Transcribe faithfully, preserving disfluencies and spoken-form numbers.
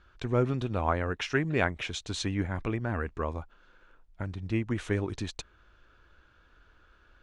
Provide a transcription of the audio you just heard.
The Roland and I are extremely anxious to see you happily married, brother, and indeed we feel it is